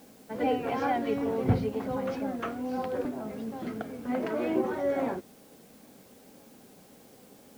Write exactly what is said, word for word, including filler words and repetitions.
I think it's going to be cool because you get to find stuff. I think